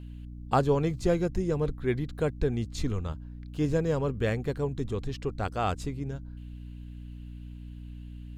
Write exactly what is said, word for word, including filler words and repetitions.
আজ অনেক জায়গাতেই আমার ক্রেডিট কার্ডটা নিচ্ছিল না। কে জানে আমার ব্যাঙ্ক অ্যাকাউন্টে যথেষ্ট টাকা আছে কিনা।